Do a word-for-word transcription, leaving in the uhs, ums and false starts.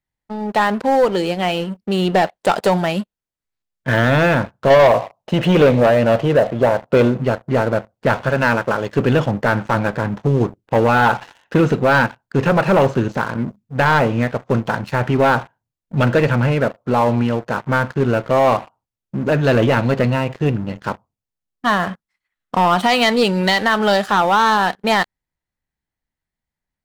อืม การพูดหรือยังไง มีแบบเจาะจงไหม? อา ก็ที่พี่เล็งไว้เนาะ ที่แบบอยากเป็น อยาก อยากแบบ อยากพัฒนาหลัก ๆ เลย คือเป็นเรื่องของการฟังกับการพูด เพราะว่าพี่รู้สึกว่า คือถ้า ม ถ้าเราสื่อสารได้ อย่างเงี้ย กับคนต่างชาติ พี่ว่ามันก็จะทำให้แบบเรามีโอกาสมากขึ้น แล้วก็ ล หลาย ๆ อย่างก็จะง่ายขึ้น เงี้ยครับ ค่ะ อ๋อ ถ้าอย่างงั้นหญิงแนะนำเลยค่ะว่า เนี่ย